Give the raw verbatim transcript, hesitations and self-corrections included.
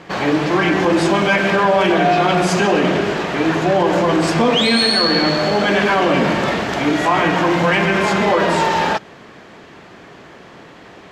In three from Swimback Carolina, John Stilley. In four from Spokane area, Coleman Allen. In five from Brandon Sports,